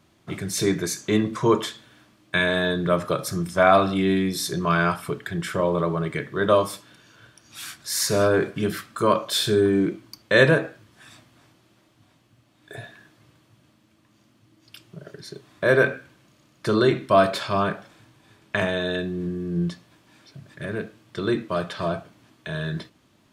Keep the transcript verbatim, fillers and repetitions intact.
You can see this input, and I've got some values in my output control that I want to get rid of. So you've got to edit. Where is it? Edit, delete by type, and edit, delete by type, and